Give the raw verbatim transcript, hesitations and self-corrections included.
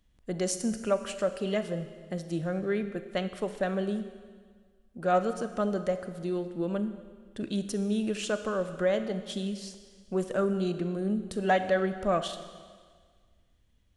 A distant clock struck eleven as the hungry but thankful family gathered upon the deck of the old woman to eat a meager supper of bread and cheese with only the moon to light their repast.